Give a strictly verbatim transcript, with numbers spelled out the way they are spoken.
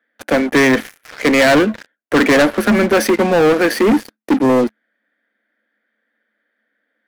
bastante genial, porque era justamente así como vos decís, tipo,